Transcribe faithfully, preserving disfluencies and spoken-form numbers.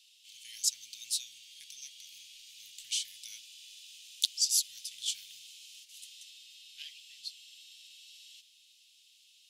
If you guys haven't done so, hit the like button. I would appreciate that. Subscribe to the channel. Thank you.